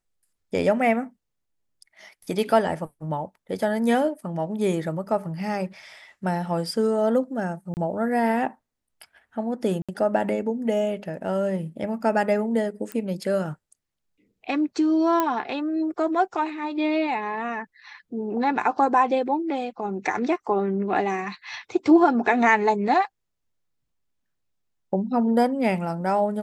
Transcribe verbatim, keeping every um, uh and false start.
Chị giống em á, chị đi coi lại phần một để cho nó nhớ phần một gì rồi mới coi phần hai. Mà hồi xưa lúc mà phần một nó ra á, không có tiền đi coi ba D bốn D. Trời ơi, em có coi ba D bốn D của phim này chưa? Em chưa, em có mới coi hai D à. Nghe bảo coi ba D bốn D còn cảm giác còn gọi là thích thú hơn một cả ngàn lần đó. Cũng không đến ngàn lần đâu,